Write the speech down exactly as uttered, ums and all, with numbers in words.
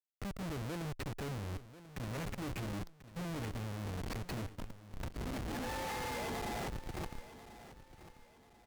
people are willing to go to refugees who are living in the city.